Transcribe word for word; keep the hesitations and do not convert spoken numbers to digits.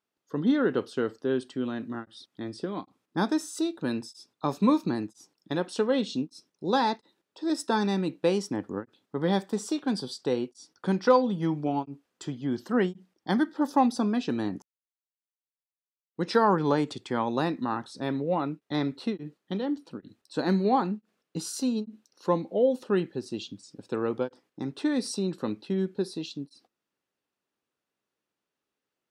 From here it observed those two landmarks, and so on. Now this sequence of movements and observations led to this dynamic base network, where we have this sequence of states, control U one to U three, and we perform some measurements, which are related to our landmarks M one, M two, and M three. So M one is seen from all three positions of the robot, M two is seen from two positions,